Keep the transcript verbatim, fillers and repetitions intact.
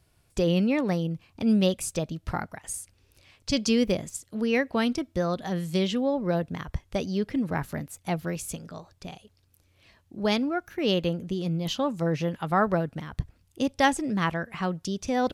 Stay in your lane and make steady progress. To do this, we are going to build a visual roadmap that you can reference every single day. When we're creating the initial version of our roadmap, it doesn't matter how detailed